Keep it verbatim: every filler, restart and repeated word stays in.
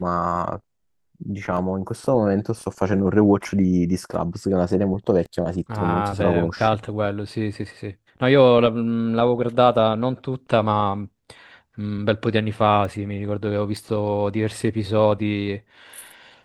ma diciamo in questo momento sto facendo un rewatch di, di Scrubs, che è una serie molto vecchia, una sitcom, non so Ah, se la beh, è un conosci. cult quello, sì, sì, sì, sì. No, io la- mh, l'avevo guardata non tutta, ma mh, un bel po' di anni fa, sì, mi ricordo che avevo visto diversi episodi.